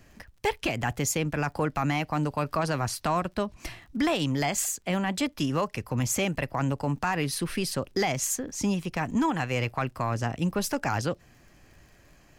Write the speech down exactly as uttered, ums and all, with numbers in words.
Perché date sempre la colpa a me quando qualcosa va storto? Blameless è un aggettivo che, come sempre quando compare il suffisso less, significa non avere qualcosa, in questo caso